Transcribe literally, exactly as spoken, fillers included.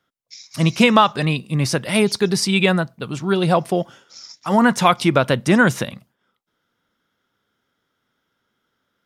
And he came up and he and he said, hey, it's good to see you again. That, that was really helpful. I want to talk to you about that dinner thing.